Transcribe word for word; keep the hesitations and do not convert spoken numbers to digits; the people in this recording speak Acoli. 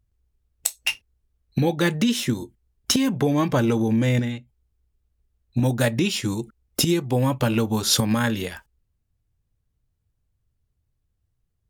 Mogadishu tye boma pa lobo mene? Mogadishu tye boma pa lobo Somalia.